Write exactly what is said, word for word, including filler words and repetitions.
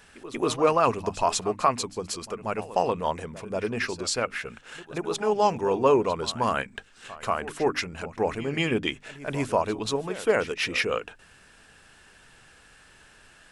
He was well out of the possible consequences that might have fallen on him from that initial deception, and it was no longer a load on his mind. Kind fortune had brought him immunity, and he thought it was only fair that she should.